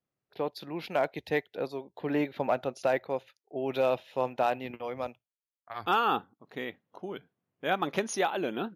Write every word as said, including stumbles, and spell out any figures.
Cloud Solution Architect, also Kollege vom Anton Steikhoff oder vom Daniel Neumann. Ah, ah okay, cool. Ja, man kennt sie ja alle, ne?